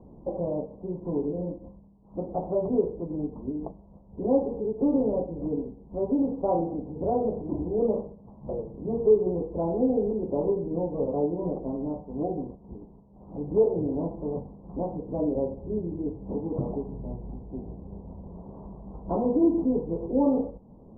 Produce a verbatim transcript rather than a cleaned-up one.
Такая территория под освободительные дни. И на этой территории, на этой земле, сводились памятники из разных регионов, ну, той или иной страны или того или иного района там, нашей области, губернии нашего, нашей с вами России или другой какой-то там. А музей же, он